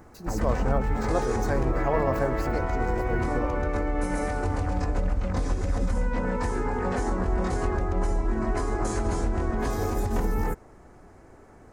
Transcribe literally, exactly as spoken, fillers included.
To the Smash now, I just love it, saying how one of my favourite sketches is where you've got